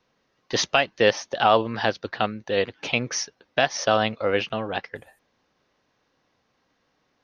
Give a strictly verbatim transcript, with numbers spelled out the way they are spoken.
Despite this, the album has become The Kinks' best-selling original record.